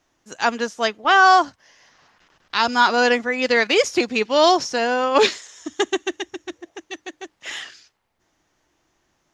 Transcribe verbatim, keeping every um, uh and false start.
I'm just like, well, I'm not voting for either of these two people, so